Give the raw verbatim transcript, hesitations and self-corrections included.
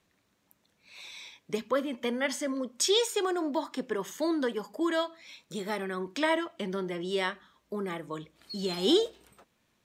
Después de internarse muchísimo en un bosque profundo y oscuro, llegaron a un claro en donde había un árbol. Y ahí